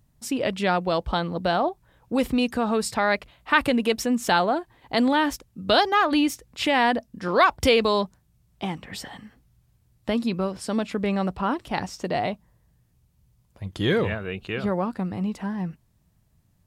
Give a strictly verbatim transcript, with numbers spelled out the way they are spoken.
See a job well pun LaBelle. With me, co-host Tarek, hacking the Gibson Sala. And last but not least, Chad Drop Table Anderson. Thank you both so much for being on the podcast today. Thank you. Yeah, thank you. You're welcome anytime.